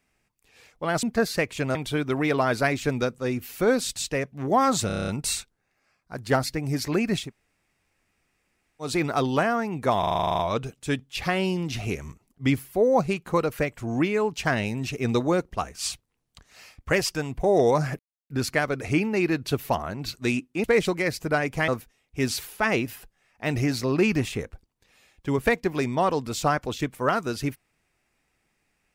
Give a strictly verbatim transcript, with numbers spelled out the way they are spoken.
Well, our intersection into the realisation that the first step wasn't adjusting his leadership, it was in allowing God to change him before he could effect real change in the workplace. Preston Poore discovered he needed to find, the special guest today came of his faith and his leadership. To effectively model discipleship for others, he